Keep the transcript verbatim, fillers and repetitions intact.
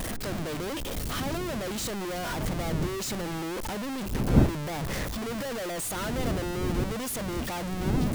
ಮತ್ತೊಂದೆಡೆ ಹಳೆಯ ವೈಷಮ್ಯ ಅಥವಾ ದ್ವೇಷವನ್ನು ಅದುಮಿಟ್ಟುಕೊಂಡಿದ್ದ ಮೃಗಗಳ ಸಾಗರವನ್ನು ಎದುರಿಸಬೇಕಾಗಿಯೂ